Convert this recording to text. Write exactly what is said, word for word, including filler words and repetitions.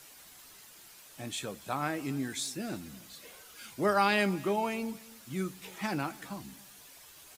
and shall die in your sins. Where I am going, you cannot come.